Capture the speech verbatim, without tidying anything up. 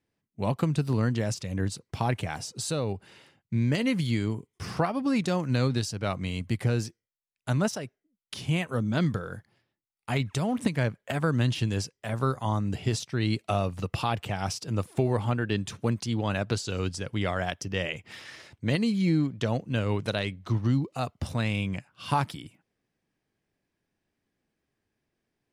Welcome to the Learn Jazz Standards podcast. So many of you probably don't know this about me because unless I can't remember, I don't think I've ever mentioned this ever on the history of the podcast and the four hundred twenty-one episodes that we are at today. Many of you don't know that I grew up playing hockey.